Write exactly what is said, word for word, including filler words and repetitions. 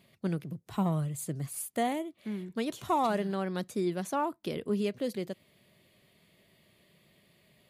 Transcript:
Man åker på parsemester. Mm. Man gör parnormativa saker. Och helt plötsligt att